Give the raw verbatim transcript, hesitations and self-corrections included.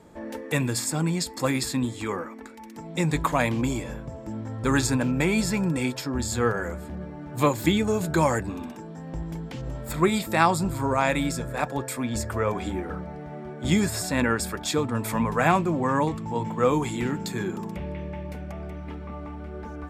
In the sunniest place in Europe, in the Crimea, there is an amazing nature reserve, Vavilov Garden. three thousand varieties of apple trees grow here. Youth centers for children from around the world will grow here too.